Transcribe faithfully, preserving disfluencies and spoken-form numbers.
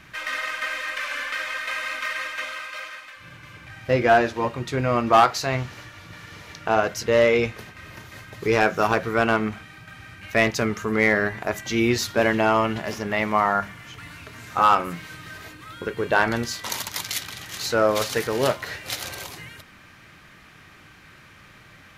Hey guys, welcome to a new unboxing. Uh, today we have the Hypervenom Phantom Premier F Gs, better known as the Neymar um, Liquid Diamonds. So let's take a look.